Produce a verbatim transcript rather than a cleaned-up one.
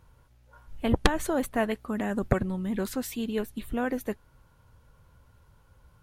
El paso está decorado por numerosos cirios y flores de colores.